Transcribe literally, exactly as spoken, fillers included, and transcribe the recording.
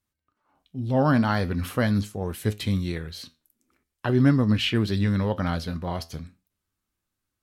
Laura and I have been friends for over fifteen years. I remember when she was a union organizer in Boston.